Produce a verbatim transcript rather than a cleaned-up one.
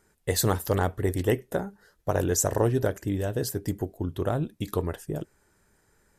Es una zona predilecta para el desarrollo de actividades de tipo cultural y comercial.